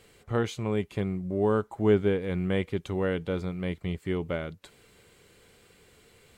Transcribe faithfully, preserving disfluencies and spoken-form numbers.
personally can work with it and make it to where it doesn't make me feel bad.